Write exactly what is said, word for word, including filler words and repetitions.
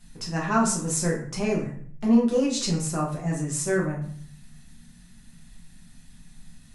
to the house of a certain tailor, and engaged himself as his servant.